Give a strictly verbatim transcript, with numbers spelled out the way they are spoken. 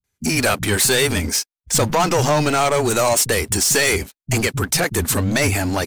Eat up your savings. So bundle home and auto with Allstate to save and get protected from mayhem like